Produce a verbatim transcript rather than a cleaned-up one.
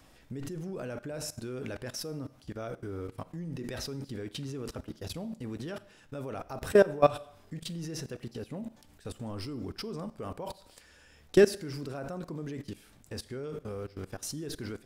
Mettez-vous à la place de la personne qui va, euh, enfin, une des personnes qui va utiliser votre application et vous dire, ben voilà, après avoir utilisé cette application, que ce soit un jeu ou autre chose, hein, peu importe, qu'est-ce que je voudrais atteindre comme objectif? Est-ce que euh, je veux faire ci? Est-ce que je veux